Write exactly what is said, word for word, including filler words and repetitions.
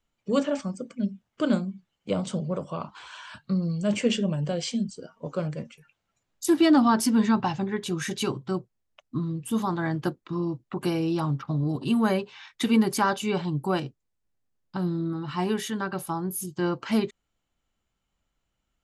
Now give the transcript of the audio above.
如果他的房子不能不能养宠物的话，嗯，那确实是个蛮大的限制啊，我个人感觉。这边的话，基本上百分之九十九都，嗯，租房的人都不不给养宠物，因为这边的家具很贵，嗯，还有是那个房子的配置。